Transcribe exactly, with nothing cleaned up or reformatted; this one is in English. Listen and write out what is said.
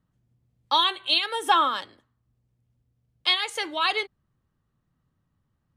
on Amazon. And I said, why didn't